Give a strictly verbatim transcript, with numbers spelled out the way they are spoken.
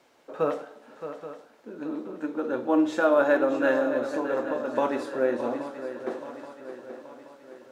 Put, put, put. They've got the one shower head on there, and they've still got to put the body sprays on.